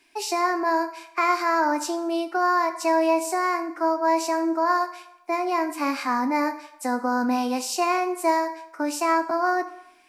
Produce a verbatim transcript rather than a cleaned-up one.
什么爱好我亲密过，就也算哭过想过，怎样才好呢？走过每个选择，哭笑不